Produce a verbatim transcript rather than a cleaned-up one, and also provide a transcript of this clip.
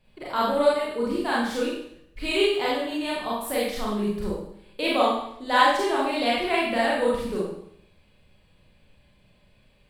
আবরণের অধিকাংশই ferric aluminium oxide সমৃদ্ধ এবং লালচে রঙের ল্যাটেরাইট দ্বারা গঠিত।